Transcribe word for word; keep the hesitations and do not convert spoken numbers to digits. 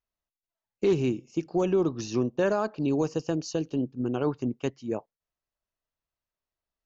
Ihi, tikwal ur gezzunt ara akken iwata tamsalt n tmenɣiwt n Katiya.